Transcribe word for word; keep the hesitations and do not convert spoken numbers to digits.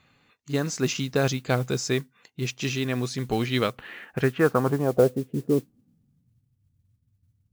jen slyšíte a říkáte si, ještě že ji nemusím používat. Řeč je samozřejmě o trati číslo